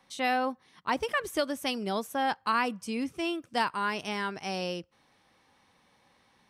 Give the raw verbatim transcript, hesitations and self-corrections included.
show. I think I'm still the same Nilsa. I do think that I am a